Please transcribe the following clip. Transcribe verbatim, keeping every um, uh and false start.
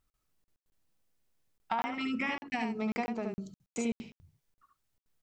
Ay, me encantan, me encantan. Sí.